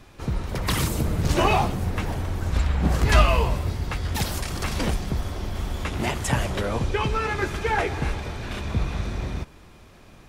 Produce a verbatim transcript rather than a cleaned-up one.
Nap time, bro. Don't let him escape!